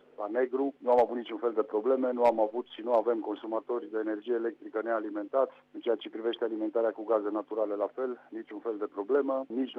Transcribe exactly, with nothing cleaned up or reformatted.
la negru, nu am avut niciun fel de probleme, nu am avut și nu avem consumatori de energie electrică nealimentați. În ceea ce privește alimentarea cu gaze naturale, la fel, niciun fel de problemă, nici